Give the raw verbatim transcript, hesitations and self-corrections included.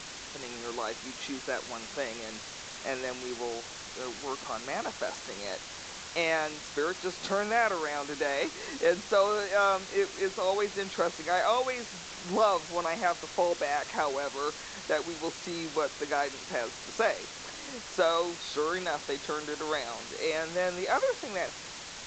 happening in your life, you choose that one thing, and and then we will uh, work on manifesting it. And Spirit just turned that around today, and so um, it, it's always interesting. I always love when I have to fall back, however, that we will see what the guidance has to say. So sure enough, they turned it around. And then the other thing that